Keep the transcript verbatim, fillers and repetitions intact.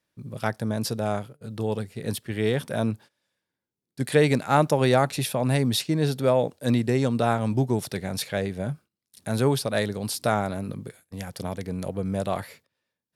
raakten mensen daardoor geïnspireerd. En toen kreeg ik een aantal reacties van, hey, misschien is het wel een idee om daar een boek over te gaan schrijven. En zo is dat eigenlijk ontstaan. En ja, toen had ik een, op een middag